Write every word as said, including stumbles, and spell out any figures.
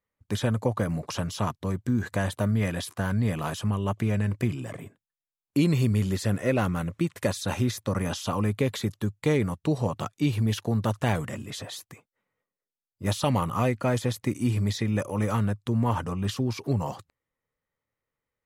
Sen kokemuksen saattoi pyyhkäistä mielestään nielaisemalla pienen pillerin. Inhimillisen elämän pitkässä historiassa oli keksitty keino tuhota ihmiskunta täydellisesti. Ja samanaikaisesti ihmisille oli annettu mahdollisuus unohtaa.